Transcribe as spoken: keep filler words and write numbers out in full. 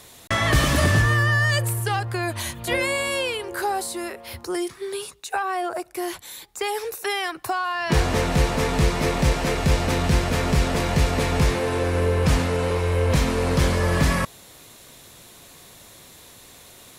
Sucker, dream crusher, bleed me dry like a damn vampire.